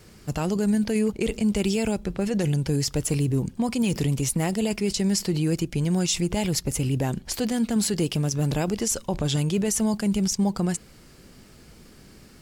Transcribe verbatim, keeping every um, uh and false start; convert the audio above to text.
metalų gamintojų ir interjero apipavidalintojų specialybių. Mokiniai turintys negalią kviečiami studijuoti pynimo iš šveitelių specialybę. Studentams suteikiamas bendrabutis, o pažangiai besimokantiems mokamas